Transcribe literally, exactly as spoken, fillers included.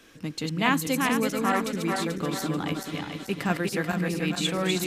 Gymnastics to work hard to reach your goals in life. It covers your coming-of-age stories,